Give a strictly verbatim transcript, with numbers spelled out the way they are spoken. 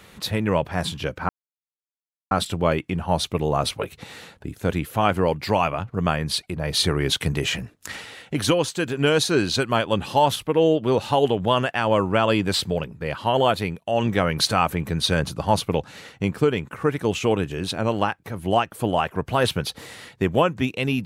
ten-year-old passenger passed away in hospital last week. The thirty-five-year-old driver remains in a serious condition. Exhausted nurses at Maitland Hospital will hold a one-hour rally this morning. They're highlighting ongoing staffing concerns at the hospital, including critical shortages and a lack of like-for-like replacements. There won't be any